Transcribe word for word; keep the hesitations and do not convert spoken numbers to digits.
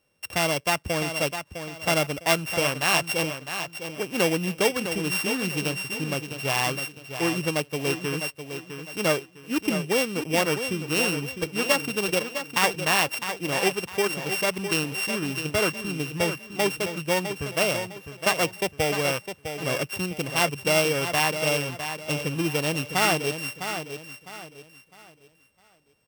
kind of at that point, it's like kind of an unfair match. And, you know, when you go into a series against a team like the Jazz, or even like the Lakers, you know, you can win one or two games, but you're actually going to get outmatched, you know, over the course of a seven-game series. The better team is most, most likely going to prevail. It's not like football where, you know, a team can have a day or a bad day and, and can lose at any time. It's,